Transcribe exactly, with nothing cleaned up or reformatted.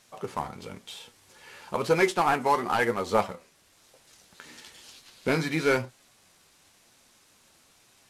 abgefallen sind. Aber zunächst noch ein Wort in eigener Sache. Wenn Sie diese